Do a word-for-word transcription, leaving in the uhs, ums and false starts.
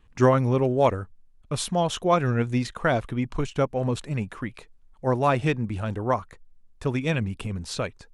Drawing little water, a small squadron of these craft could be pushed up almost any creek, or lie hidden behind a rock, till the enemy came in sight.